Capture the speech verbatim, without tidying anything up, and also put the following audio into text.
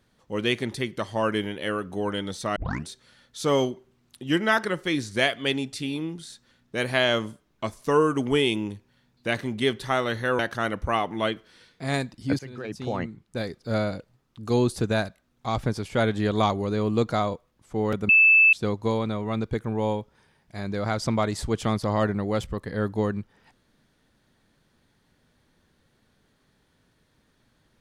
or they can take the Harden and Eric Gordon aside. So you're not going to face that many teams that have a third wing that can give Tyler Herro that kind of problem. Like, and Houston that's a great is a team point. That uh, goes to that offensive strategy a lot, where they'll look out for the. They'll go and they'll run the pick and roll, and they'll have somebody switch on to Harden or Westbrook or Eric Gordon.